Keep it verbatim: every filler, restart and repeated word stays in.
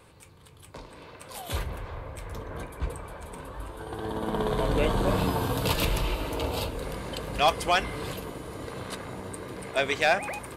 Knocked one. Over here.